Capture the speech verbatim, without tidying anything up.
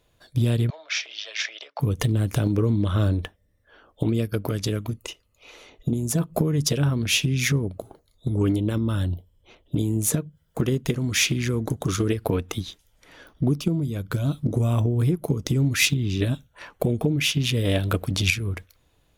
Byareeba omushaija ajwaire ekooti natambura omu muhanda. Omuyaga gwagira guti, ninza kukworekyera aha mushaija ogu ngu nyine amaani, ninza kureetera omushaija ogu kujura ekooti ye. Gutyo omuyaga gwahuuha ekooti y'omushaija kwonka omushaija yayanga kugijura.